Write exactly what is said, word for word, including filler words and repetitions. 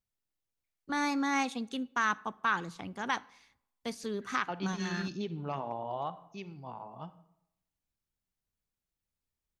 ไม่ไม่ฉันกินปลาเปล่าๆหรือฉันก็แบบไปซื้อผักเอามาดีๆอิ่มหรออิ่มหรอ